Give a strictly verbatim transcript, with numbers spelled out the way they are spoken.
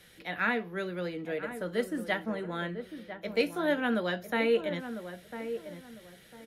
And I really, really enjoyed it. So this is definitely one, if they still have it on the website and it's